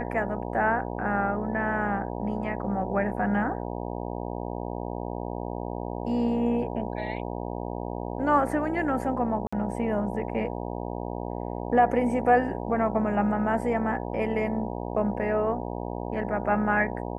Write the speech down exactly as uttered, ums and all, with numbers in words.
que adopta a una niña como huérfana y Ok. no, según yo no son como conocidos, de que la principal, bueno, como la mamá se llama Ellen Pompeo y el papá Mark